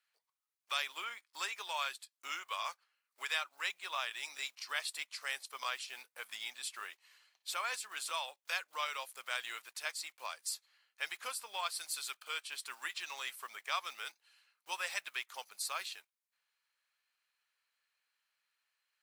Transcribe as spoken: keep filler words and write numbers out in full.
They legalised Uber without regulating the drastic transformation of the industry. So as a result, that wrote off the value of the taxi plates. And because the licences are purchased originally from the government, well, there had to be compensation.